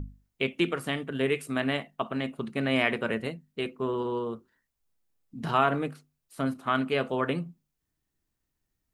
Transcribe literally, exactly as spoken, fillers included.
Eighty percent lyrics मैंने अपने खुद के नए ऐड करे थे, एक धार्मिक संस्थान के अकॉर्डिंग।